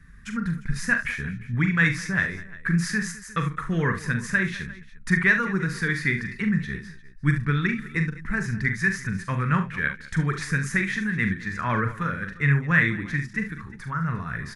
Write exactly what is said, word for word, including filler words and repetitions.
judgment of perception, we may say, consists of a core of sensation, together with associated images, with belief in the present existence of an object to which sensation and images are referred in a way which is difficult to analyze.